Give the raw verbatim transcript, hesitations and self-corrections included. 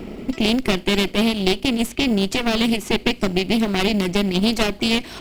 clean करते रहते हैं, लेकिन इसके नीचे वाले हिस्से पे कभी भी हमारी नजर नहीं जाती है